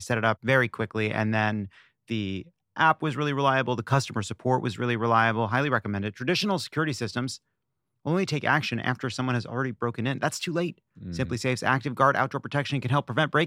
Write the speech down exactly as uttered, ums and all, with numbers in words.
set it up very quickly. And then the app was really reliable. The customer support was really reliable. Highly recommended. Traditional security systems only take action after someone has already broken in. That's too late. Mm. SimpliSafe's Active Guard outdoor protection can help prevent break